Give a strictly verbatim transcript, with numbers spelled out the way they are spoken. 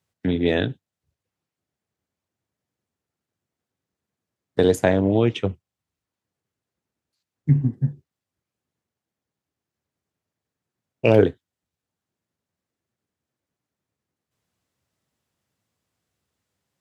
Muy bien. Se le sabe mucho. Vale.